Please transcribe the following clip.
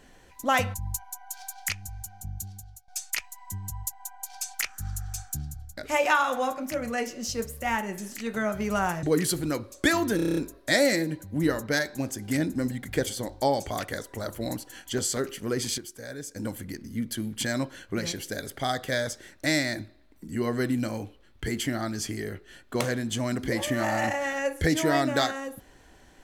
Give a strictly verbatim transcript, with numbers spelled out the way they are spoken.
Like, hey y'all, welcome to Relationship Status. This is your girl V Live. Boy Yusuf in the building, and we are back once again. Remember, you can catch us on all podcast platforms. Just search Relationship Status, and don't forget the YouTube channel, Relationship yeah. Status Podcast. And you already know, Patreon is here. Go ahead and join the Patreon. Yes, Patreon.